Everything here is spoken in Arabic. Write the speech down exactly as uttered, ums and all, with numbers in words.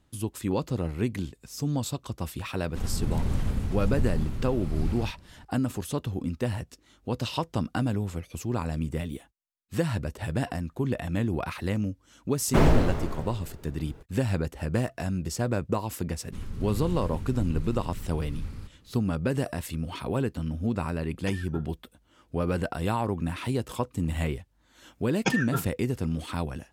زق في وتر الرجل ثم سقط في حلبة السباق، وبدا للتو بوضوح أن فرصته انتهت وتحطم أمله في الحصول على ميدالية. ذهبت هباء كل آماله وأحلامه، والسنين التي قضاها في التدريب ذهبت هباء بسبب ضعف جسده. وظل راكضا لبضعة ثواني ثم بدأ في محاولة النهوض على رجليه ببطء، وبدأ يعرج ناحية خط النهاية. ولكن ما فائدة المحاولة؟